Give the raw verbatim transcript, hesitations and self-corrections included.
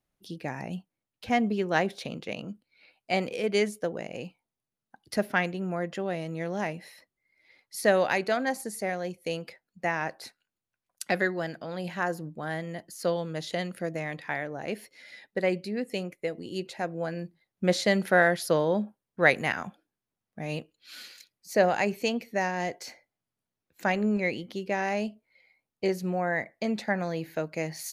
Ikigai can be life-changing, and it is the way to finding more joy in your life. So I don't necessarily think that everyone only has one sole mission for their entire life, but I do think that we each have one mission for our soul right now, right? So I think that finding your Ikigai is more internally focused